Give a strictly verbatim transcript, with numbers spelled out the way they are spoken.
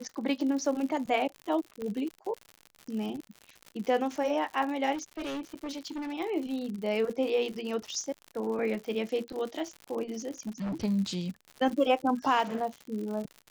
descobri que não sou muito adepta ao público, né? Então não foi a melhor experiência que eu já tive na minha vida. Eu teria ido em outro setor, eu teria feito outras coisas, assim. Entendi. Não teria acampado na fila.